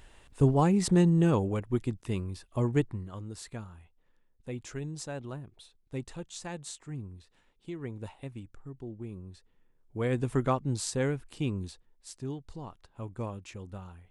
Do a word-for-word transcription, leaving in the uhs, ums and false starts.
The wise men know what wicked things are written on the sky. They trim sad lamps, they touch sad strings, hearing the heavy purple wings, where the forgotten seraph kings still plot how God shall die.